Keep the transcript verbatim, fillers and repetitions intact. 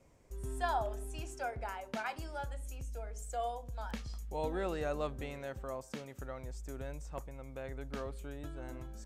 So, C-Store guy, why do you love the C-Store so much? Well, really, I love being there for all SUNY Fredonia students, helping them bag their groceries and